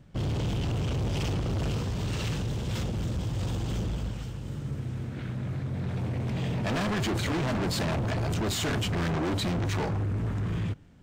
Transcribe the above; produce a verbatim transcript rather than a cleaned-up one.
An average of three hundred sand paths was searched during a routine patrol.